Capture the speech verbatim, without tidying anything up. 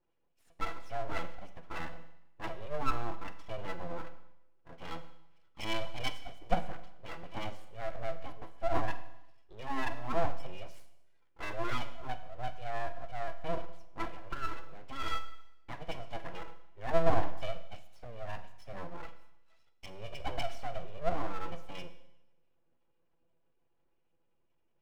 sponsor with Instagram, but you all are clearly the one, okay? And, and it's, it's different now because you're, like before, your loyalties are like with, with your, with your parents, or your mom, your dad. Everything is different now. Your loyalty is to your, is to your wife. And you need to make sure that you are on the same